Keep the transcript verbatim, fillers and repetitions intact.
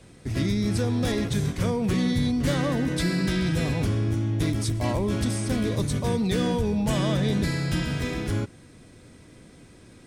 He's a major coming out to me now. It's hard to say what's on your mind.